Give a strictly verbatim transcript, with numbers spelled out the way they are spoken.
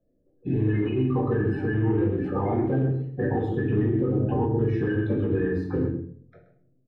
Il nemico che il Friuli ha di fronte è costituito da truppe scelte tedesche.